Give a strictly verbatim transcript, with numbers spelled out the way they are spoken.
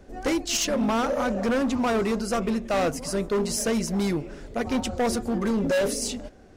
Tente chamar a grande maioria dos habilitados, que são em torno de seis mil, para que a gente possa cobrir um déficit